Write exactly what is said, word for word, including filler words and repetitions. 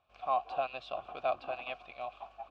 Can't turn this off without turning everything off.